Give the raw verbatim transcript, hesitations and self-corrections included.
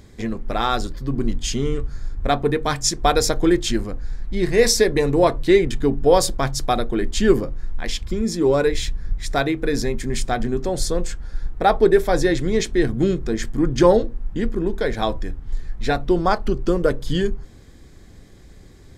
no prazo, tudo bonitinho, para poder participar dessa coletiva. E recebendo o ok de que eu posso participar da coletiva, às quinze horas estarei presente no estádio Newton Santos para poder fazer as minhas perguntas para o John e para o Lucas Halter. Já estou matutando aqui